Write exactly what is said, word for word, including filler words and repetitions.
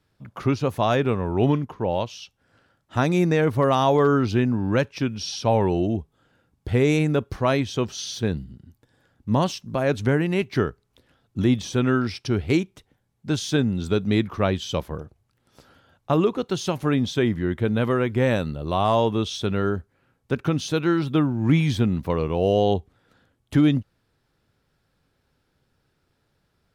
crucified on a Roman cross, hanging there for hours in wretched sorrow, paying the price of sin, must, by its very nature, lead sinners to hate the sins that made Christ suffer. A look at the suffering Savior can never again allow the sinner that considers the reason for it all to enjoy